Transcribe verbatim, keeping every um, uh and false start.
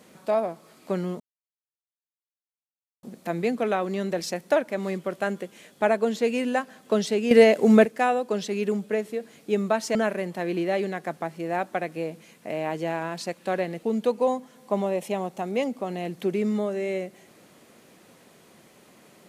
todos, con un, también con la unión del sector, que es muy importante para conseguirla, conseguir un mercado, conseguir un precio y en base a una rentabilidad y una capacidad para que eh, haya sectores, junto con, como decíamos también, con el turismo de